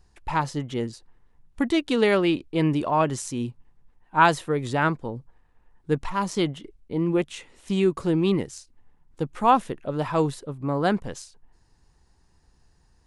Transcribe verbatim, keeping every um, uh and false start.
passages, particularly in the Odyssey, as, for example, the passage in which Theoclymenus, the prophet of the house of Melampus,